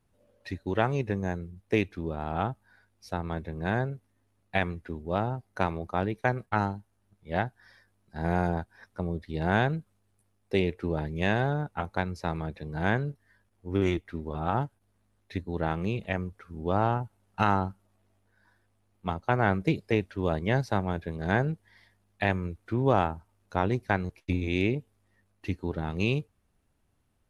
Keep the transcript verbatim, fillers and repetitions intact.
dikurangi dengan T dua sama dengan M dua kamu kalikan A. Ya. Nah, kemudian T dua-nya akan sama dengan W dua dikurangi M dua A. Maka nanti T dua-nya sama dengan M dua kalikan G dikurangi